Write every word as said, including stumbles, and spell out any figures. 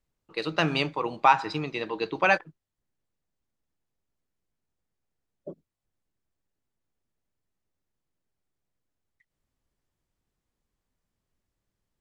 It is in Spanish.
que eso también por un pase, ¿sí me entiendes? Porque tú para...